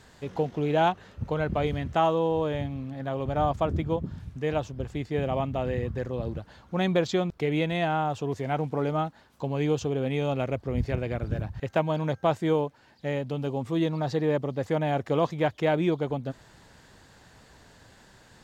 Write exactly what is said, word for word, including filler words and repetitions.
Eh, concluirá con el pavimentado en, en aglomerado asfáltico de la superficie de la banda de, de rodadura. Una inversión que viene a solucionar un problema, como digo, sobrevenido en la red provincial de carreteras. Estamos en un espacio eh, donde confluyen una serie de protecciones arqueológicas que ha habido que contemplar.